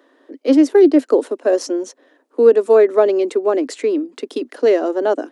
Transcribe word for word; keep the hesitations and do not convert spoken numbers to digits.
It is very difficult for persons who would avoid running into one extreme to keep clear of another.